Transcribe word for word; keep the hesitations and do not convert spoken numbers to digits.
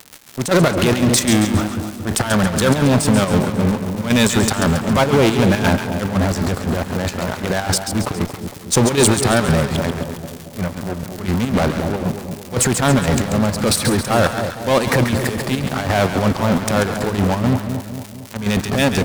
We talk about getting to retirement age. Everyone wants to know, when is retirement? And by the way, even that, everyone has a different definition. I get asked weekly, so what is retirement age? Like, you know, what do you mean by that? What's retirement age? When am I supposed to retire? Well, it could be fifty. I have one client retired at forty-one. I mean, it depends.